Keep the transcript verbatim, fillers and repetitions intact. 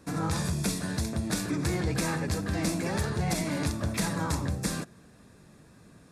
You really gotta go think of it. Come on.